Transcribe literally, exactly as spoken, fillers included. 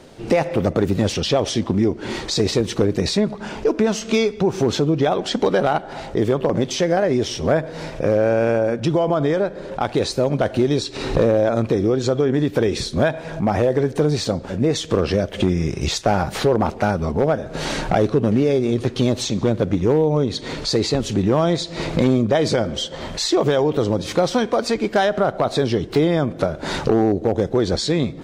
teto da Previdência Social, cinco mil seiscentos e quarenta e cinco, eu penso que, por força do diálogo, se poderá, eventualmente, chegar a isso. Não é? É, de igual maneira, a questão daqueles é, anteriores a dois mil e três, não é? Uma regra de transição. Nesse projeto que está formatado agora, a economia é entre quinhentos e cinquenta bilhões, seiscentos bilhões em dez anos. Se houver outras modificações, pode ser que caia para quatrocentos e oitenta ou qualquer coisa assim.